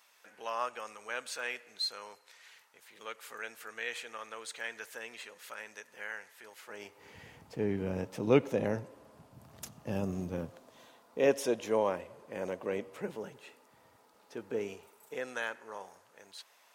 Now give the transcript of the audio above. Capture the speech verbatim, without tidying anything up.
blog on the website, and so if you look for information on those kind of things, you'll find it there, and feel free to uh, to look there. And uh, it's a joy and a great privilege to be in that role.